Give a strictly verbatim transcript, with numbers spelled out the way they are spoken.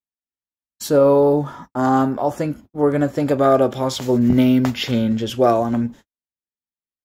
So, um, I'll think we're gonna think about a possible name change as well, and I'm